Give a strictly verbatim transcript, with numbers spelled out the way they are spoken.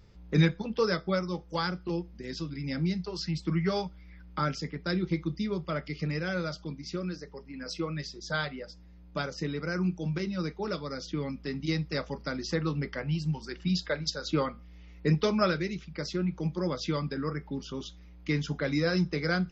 En el punto de acuerdo cuarto de esos lineamientos se instruyó al secretario ejecutivo para que generara las condiciones de coordinación necesarias para celebrar un convenio de colaboración tendiente a fortalecer los mecanismos de fiscalización en torno a la verificación y comprobación de los recursos que en su calidad de integrante